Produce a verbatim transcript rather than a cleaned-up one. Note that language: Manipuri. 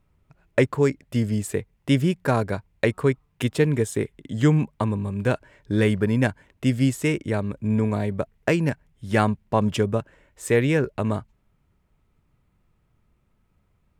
ꯑꯩꯈꯣꯏ ꯇꯤ ꯚꯤꯁꯦ ꯇꯤ ꯚꯤ ꯀꯥꯒ ꯑꯩꯈꯣꯏ ꯀꯤꯠꯆꯟꯒꯁꯦ ꯌꯨꯝ ꯑꯃꯃꯝꯗ ꯂꯩꯕꯅꯤꯅ ꯇꯤ ꯚꯤꯁꯦ ꯌꯥꯝ ꯅꯨꯡꯉꯥꯏꯕ ꯑꯩꯅ ꯌꯥꯝ ꯄꯥꯝꯖꯕ ꯁꯦꯔꯤꯌꯦꯜ ꯑꯃ